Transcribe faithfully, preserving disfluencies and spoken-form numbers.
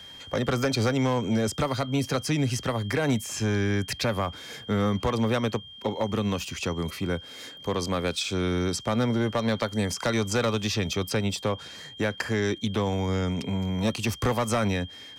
Panie prezydencie, zanim o sprawach administracyjnych i sprawach granic Tczewa porozmawiamy, to o obronności chciałbym chwilę porozmawiać z panem. Gdyby pan miał tak, nie wiem, w skali od zera do dziesięciu ocenić to, jak idą, jak idzie wprowadzanie